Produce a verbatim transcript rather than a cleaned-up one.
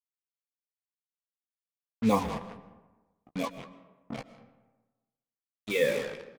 No. No. No. Yeah.